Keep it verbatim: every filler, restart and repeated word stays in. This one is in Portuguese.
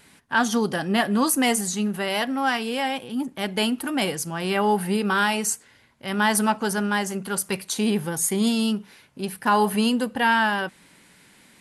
Ajuda, né? Nos meses de inverno, aí é, em- é dentro mesmo. Aí é ouvir mais, é mais uma coisa mais introspectiva, assim, e ficar ouvindo para